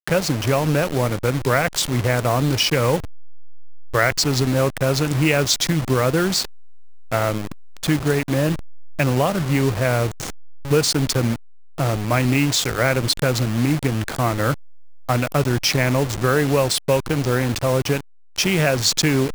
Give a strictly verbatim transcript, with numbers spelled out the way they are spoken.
cousins. Y'all met one of them, Brax, we had on the show. Brax is a male cousin. He has two brothers, um, two great men. And a lot of you have listened to uh, my niece or Adam's cousin, Megan Connor, on other channels. Very well spoken, very intelligent. She has two